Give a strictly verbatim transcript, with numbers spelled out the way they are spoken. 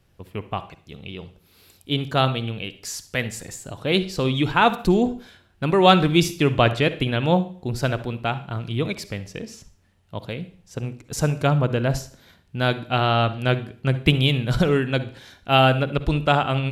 of your pocket, yung iyong income and yung expenses. Okay? So you have to, number one, revisit your budget. Tingnan mo kung saan napunta ang iyong expenses. Okay? San, san ka madalas nag, uh, nag, nagtingin or nag, uh, napunta ang